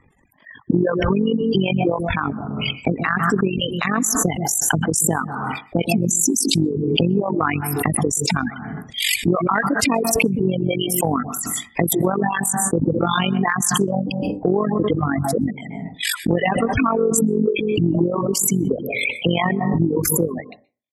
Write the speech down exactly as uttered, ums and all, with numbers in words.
We are bringing in your power and activating aspects of the self that can assist you in your life at this time. Your archetypes can be in many forms, as well as the divine masculine or the divine feminine. Whatever power is needed, you will receive it, and you will feel it.